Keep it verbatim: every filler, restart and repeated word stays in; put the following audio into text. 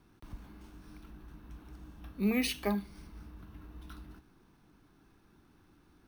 мышка